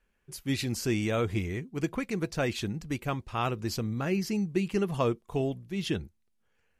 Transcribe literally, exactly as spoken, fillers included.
It's Vision C E O here with a quick invitation to become part of this amazing beacon of hope called Vision.